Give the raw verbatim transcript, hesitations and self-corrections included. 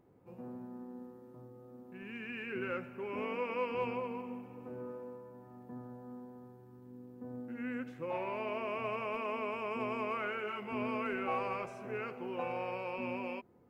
И легко, и печаль моя светла.